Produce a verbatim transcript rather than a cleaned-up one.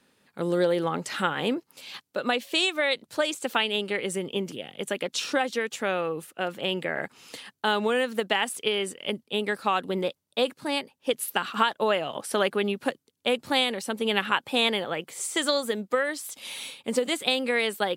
a really long time. But my favorite place to find anger is in India. It's like a treasure trove of anger. Um, one of the best is an anger called when the eggplant hits the hot oil. So like when you put eggplant or something in a hot pan and it like sizzles and bursts. And so this anger is like